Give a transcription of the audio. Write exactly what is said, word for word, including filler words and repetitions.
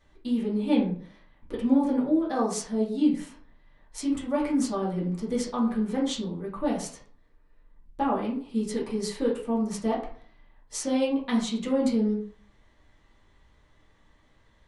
Even him, but more than all else her youth, seemed to reconcile him to this unconventional request. Bowing, he took his foot from the step, saying as she joined him,